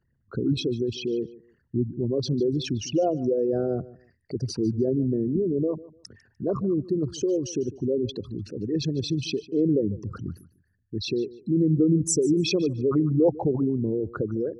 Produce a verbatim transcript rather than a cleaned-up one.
כאיש הזה שהוא אמר שם באיזשהו שלב, זה היה קטע פרוידיאני מעניין, הוא אמר, אנחנו נוטים לחשוב שלכולם יש תחליף, אבל יש אנשים שאין להם תחליף, ושאם הם לא נמצאים שם, הדברים לא קורים או כזה,